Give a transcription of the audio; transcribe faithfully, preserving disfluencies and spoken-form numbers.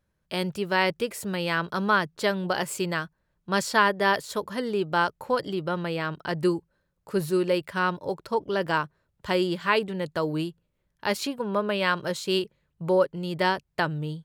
Antibiotics ꯃꯌꯥꯝ ꯑꯃ ꯆꯪꯕ ꯑꯁꯤꯅ ꯃꯁꯥꯗ ꯁꯣꯛꯍꯜꯂꯤꯕ ꯈꯣꯠꯂꯤꯕ ꯃꯌꯥꯝ ꯑꯗꯨ ꯈꯨꯖꯨ ꯂꯩꯈꯥꯝ ꯑꯣꯛꯊꯣꯛꯂꯒ ꯐꯩ ꯍꯥꯏꯗꯨꯅ ꯇꯧꯢ, ꯑꯁꯤꯒꯨꯝꯕ ꯃꯌꯥꯝ ꯑꯁꯤ ꯕꯣꯠꯅꯤꯗ ꯇꯝꯃꯤ꯫